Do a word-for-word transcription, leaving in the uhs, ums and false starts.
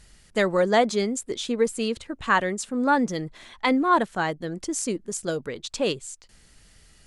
There were legends that she received her patterns from London and modified them to suit the Slowbridge taste.